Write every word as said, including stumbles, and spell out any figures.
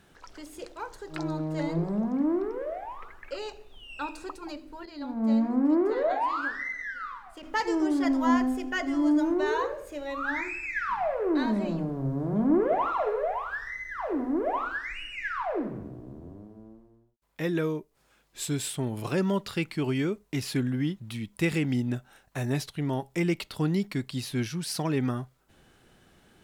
que c'est entre ton antenne et entre ton épaule et l'antenne que tu as un rayon. C'est pas de gauche à droite, c'est pas de haut en bas, c'est vraiment un rayon. Hello! Ce son vraiment très curieux est celui du thérémine, un instrument électronique qui se joue sans les mains.